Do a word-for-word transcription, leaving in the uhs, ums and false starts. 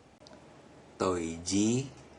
tội gì?